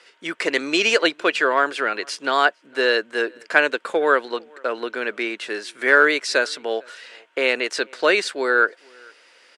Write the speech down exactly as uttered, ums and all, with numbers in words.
you can immediately put your arms around it. It's not the, the kind of the core of Laguna Beach is very accessible, and it's a place where